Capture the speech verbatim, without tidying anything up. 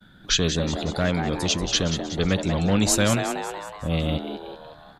כשזה מחלקה עם יועצי שיווק שהם באמת עם המון ניסיון,